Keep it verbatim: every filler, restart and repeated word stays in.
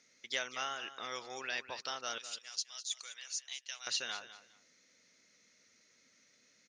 également un rôle important dans le financement du commerce international.